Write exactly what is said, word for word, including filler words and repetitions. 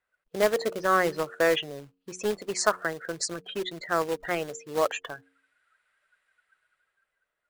He never took his eyes off Virginie. He seemed to be suffering from some acute and terrible pain as he watched her.